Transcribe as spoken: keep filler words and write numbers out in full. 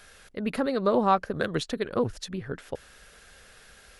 In becoming a Mohawk, the members took an oath to be hurtful.